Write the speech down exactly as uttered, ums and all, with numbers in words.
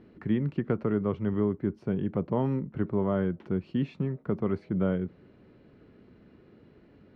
кринки, которые должны вылупиться, и потом приплывает хищник, который съедает